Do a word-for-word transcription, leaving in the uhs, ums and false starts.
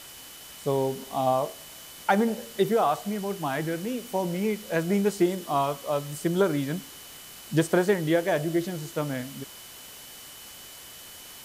So, uh, I mean, if you ask me about my journey, for me it has been the same, uh, uh, similar reason. जिस तरह से India का education system है,